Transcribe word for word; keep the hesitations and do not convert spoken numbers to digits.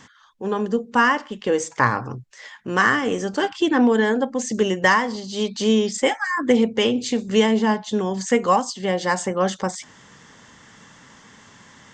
o nome do parque que eu estava. Mas eu tô aqui namorando a possibilidade de, de, sei lá, de repente viajar de novo. Você gosta de viajar? Você gosta de passear?